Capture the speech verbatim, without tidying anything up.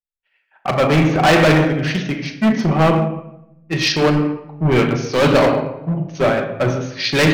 Aber wenigstens einmal diese Geschichte gespielt zu haben, ist schon cool. Das sollte auch gut sein. Also es ist schlecht